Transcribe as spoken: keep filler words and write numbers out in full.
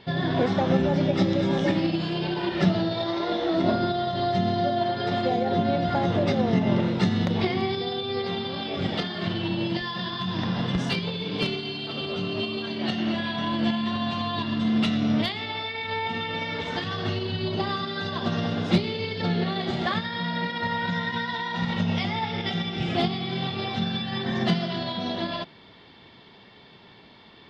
Estamos manejando si hay algún empate